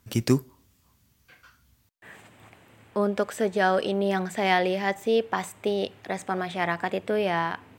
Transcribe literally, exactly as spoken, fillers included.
gitu? Untuk sejauh ini yang saya lihat sih pasti respon masyarakat itu ya